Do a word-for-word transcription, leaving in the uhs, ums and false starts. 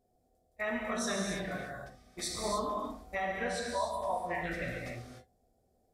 M percent लिखा है, इसको हम एड्रेस ऑफ ऑपरेटर कहते हैं।